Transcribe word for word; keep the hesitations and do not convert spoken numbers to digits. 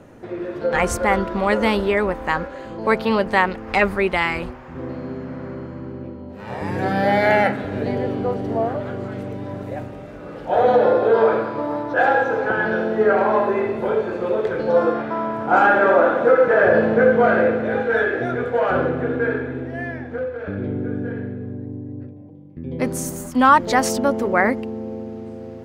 I spent more than a year with them, working with them every day. Oh boy, that's the kind of deal all these bushes are looking for. I know it. two ten, two twenty, two thirty, two forty, two fifty, two fifty, two sixty. It's not just about the work.